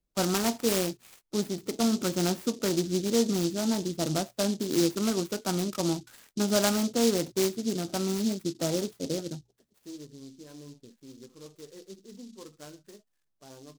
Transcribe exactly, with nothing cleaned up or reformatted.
forma en la que pusiste como personas súper difíciles me hizo analizar bastante y eso me gustó también, como no solamente divertirse, sino también ejercitar el cerebro. Sí, definitivamente, sí. Yo creo que es, es importante para no